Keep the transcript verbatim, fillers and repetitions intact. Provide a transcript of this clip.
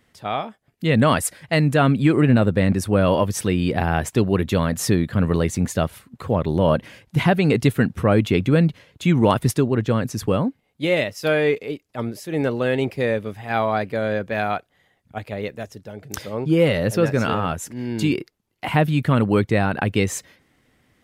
Tar. Yeah, nice. And um, you're in another band as well, obviously uh, Stillwater Giants, who kind of releasing stuff quite a lot. Having a different project, do you, do you write for Stillwater Giants as well? Yeah, so it, I'm sort of in the learning curve of how I go about, okay, yep, that's a Duncan song. Yeah, that's what I was going to ask. Mm. Do you, have you kind of worked out, I guess,